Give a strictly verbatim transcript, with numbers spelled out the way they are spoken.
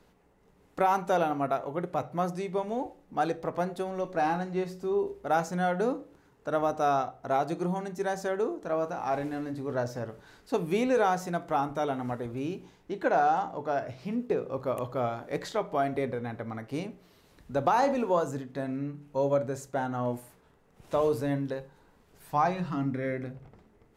ప్రాంతాలు అన్నమాట. ఒకటి పద్మాస్ ద్వీపము, మళ్ళీ ప్రపంచంలో ప్రయాణం చేస్తూ రాసినాడు, తర్వాత రాజగృహం నుంచి రాశాడు, తర్వాత అరణ్యం నుంచి కూడా రాశారు. సో వీళ్ళు రాసిన ప్రాంతాలు అన్నమాట ఇవి. ఇక్కడ ఒక హింట్, ఒక ఒక ఎక్స్ట్రా పాయింట్ ఏంటంటే మనకి the Bible was return over the span of thousand five hundred